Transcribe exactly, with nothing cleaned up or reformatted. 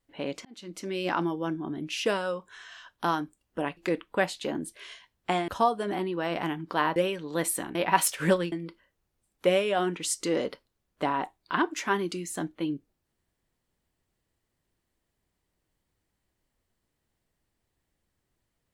pay attention to me. I'm a one-woman show, um, but I had good questions and called them anyway, and I'm glad they listened. They asked really, and they understood that I'm trying to do something